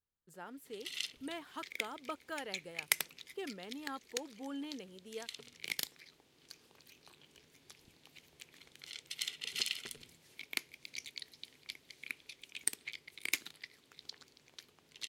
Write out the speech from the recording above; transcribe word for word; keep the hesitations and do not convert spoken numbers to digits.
انتظام سے میں ہکا بکا رہ گیا کہ میں نے آپ کو بولنے نہیں دیا۔